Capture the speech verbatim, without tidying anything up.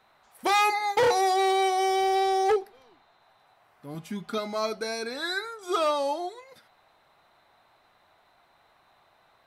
Fumble! Don't you come out that end zone.